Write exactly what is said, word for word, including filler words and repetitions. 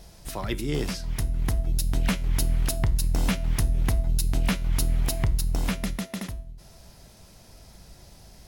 five years.